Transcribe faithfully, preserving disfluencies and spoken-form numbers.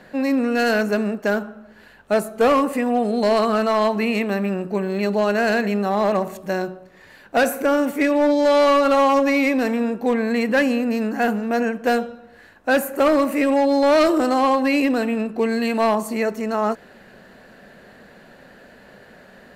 إن لازمته أستغفر الله العظيم من كل ضلال عرفته أستغفر الله العظيم من كل دين أهملته أستغفر الله العظيم من كل معصية عصيته